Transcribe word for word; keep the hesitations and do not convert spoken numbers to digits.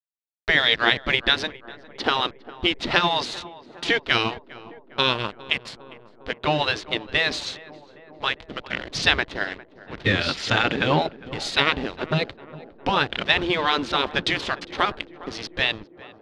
Buried, right? But he doesn't tell him. He tells Tuco, uh, it's the gold is in this, like, cemetery. Yeah, Sad Hill. Yeah, Sad Hill. I'm like, but then he runs off. The dude starts trucking because he's been